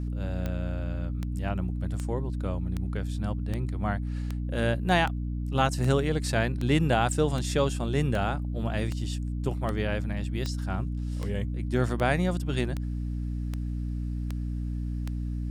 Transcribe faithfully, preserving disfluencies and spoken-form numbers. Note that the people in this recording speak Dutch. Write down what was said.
Uh, ja, dan moet ik met een voorbeeld komen. Die moet ik even snel bedenken. Maar uh, nou ja, laten we heel eerlijk zijn. Linda, veel van de shows van Linda, om eventjes toch maar weer even naar S B S te gaan. Oh jee. Ik durf er bijna niet over te beginnen.